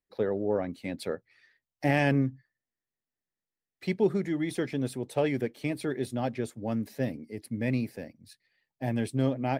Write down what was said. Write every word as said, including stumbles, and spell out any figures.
declare war on cancer. And people who do research in this will tell you that cancer is not just one thing, it's many things. And there's no not